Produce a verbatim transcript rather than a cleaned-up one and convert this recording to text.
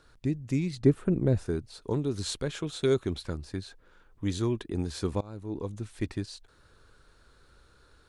Did these different methods, under the special circumstances, result in the survival of the fittest?